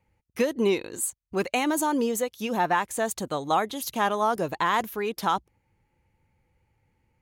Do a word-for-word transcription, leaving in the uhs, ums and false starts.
Good news! With Amazon Music, you have access to the largest catalog of ad-free top